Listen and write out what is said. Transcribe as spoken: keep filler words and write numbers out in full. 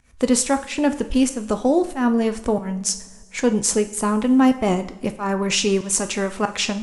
The destruction of the peace of the whole family of Thorns. Shouldn't sleep sound in my bed, if I were she with such a reflection.